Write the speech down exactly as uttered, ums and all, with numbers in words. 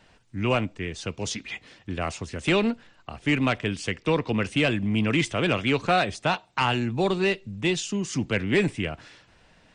lo antes posible. La asociación afirma que el sector comercial minorista de La Rioja está al borde de su supervivencia.